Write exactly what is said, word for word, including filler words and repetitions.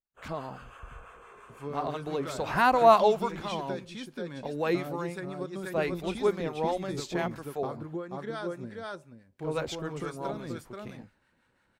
my unbelief. So how do I overcome a wavering faith? Look with me in Romans chapter four. Pull that scripture in Romans if we can.